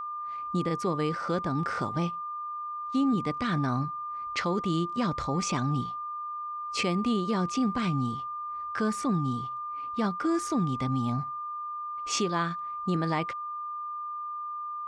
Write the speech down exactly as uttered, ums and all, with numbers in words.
你的作为何等可畏！因你的大能，仇敌要投降你，全地要敬拜你，歌颂你，要歌颂你的名。希拉，你们来看。